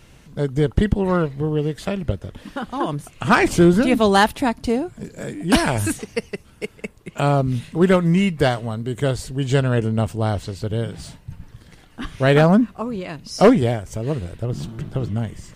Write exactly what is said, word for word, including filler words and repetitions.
Uh, the people were, were really excited about that. Oh, I'm hi, Susan. Do you have a laugh track too? Uh, yeah. um, we don't need that one because we generate enough laughs as it is. Right, Ellen? Oh yes. Oh yes, I love that. That was that was nice.